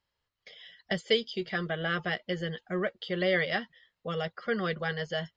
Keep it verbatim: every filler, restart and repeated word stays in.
A sea cucumber larva is an auricularia, while a crinoid one is a